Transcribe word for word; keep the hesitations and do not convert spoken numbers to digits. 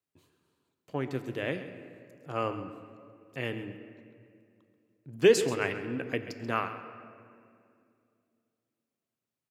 point of the day. Um, and this one I, I did not